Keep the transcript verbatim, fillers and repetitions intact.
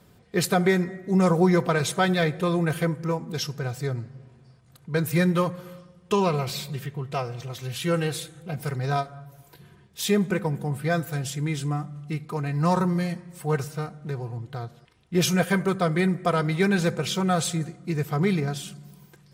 Es también un orgullo para España y todo un ejemplo de superación, venciendo todas las dificultades, las lesiones, la enfermedad, siempre con confianza en sí misma y con enorme fuerza de voluntad. Y es un ejemplo también para millones de personas y de familias